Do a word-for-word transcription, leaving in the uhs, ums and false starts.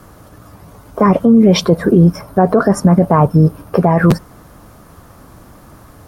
در این رشته توییت و دو قسمت بعدی که در روز